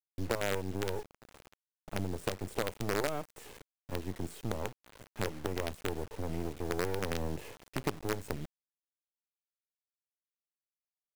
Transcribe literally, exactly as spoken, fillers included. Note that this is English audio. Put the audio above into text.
and we'll, I'm in the second stall from the left, as you can smell. How big ass robot can use over there, and if you could bring some